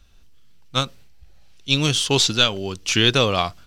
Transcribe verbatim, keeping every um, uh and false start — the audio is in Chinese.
那因为说实在，我觉得啦，